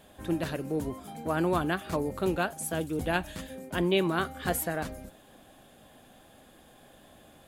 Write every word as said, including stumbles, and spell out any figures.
tunda har bobo wani wana hawo kanga sajo da annema hasara